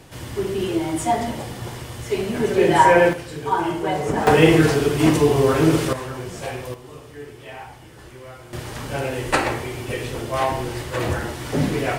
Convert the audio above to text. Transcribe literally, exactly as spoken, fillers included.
would be an incentive. So you would do that on a website. The neighbors of the people who are in the program would say, well, look, here's the gap here. You haven't done anything. We can get you involved in this program. We have